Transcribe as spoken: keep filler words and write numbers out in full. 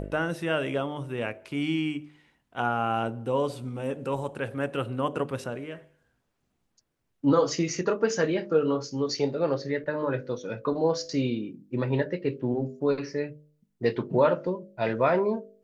distancia, digamos, de aquí a dos, me- dos o tres metros no tropezaría. No, sí, sí tropezarías, pero no, no siento que no sería tan molestoso. Es como si, imagínate que tú fueses de tu cuarto al baño